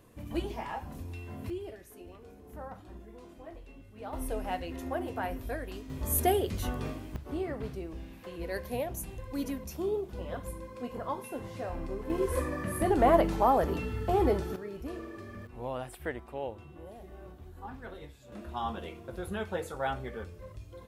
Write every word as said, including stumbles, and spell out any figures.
We have theater seating for one hundred twenty. We also have a twenty by thirty stage. Here we do theater camps, we do teen camps, we can also show movies, cinematic quality, and in three D. Whoa, that's pretty cool. Yeah. I'm really interested in comedy, but there's no place around here to